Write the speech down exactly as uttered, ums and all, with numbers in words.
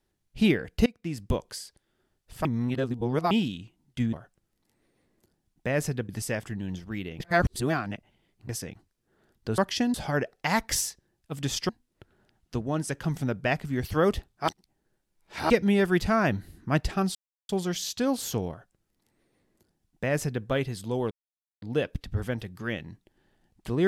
Here, take these books. Me do. Baz had to be this afternoon's reading. Missing. Those instructions, hard acts of destruction, the ones that come from the back of your throat, get me every time. My tonsils are still sore. Baz had to bite his lower lip to prevent a grin. Delirious